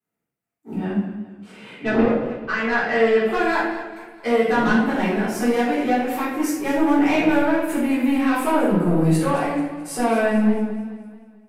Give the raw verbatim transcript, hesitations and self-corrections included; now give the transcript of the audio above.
Ja. Jamen, Ejner, øh, prøv at høre. Øh, der er mange, der ringer, så jeg vil, jeg vil faktisk, jeg vil runde af med det, fordi vi har fået en god historie, så... Øh,